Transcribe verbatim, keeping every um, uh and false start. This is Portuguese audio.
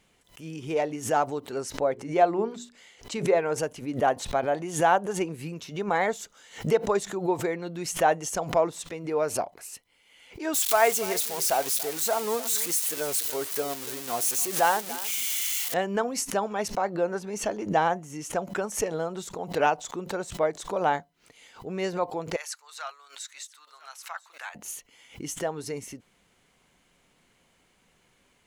que realizava o transporte de alunos, tiveram as atividades paralisadas em vinte de março, depois que o governo do estado de São Paulo suspendeu as aulas. E os pais e responsáveis pelos alunos que transportamos em nossa cidade não estão mais pagando as mensalidades, estão cancelando os contratos com o transporte escolar. O mesmo acontece com os alunos que estudam nas faculdades. Estamos em situação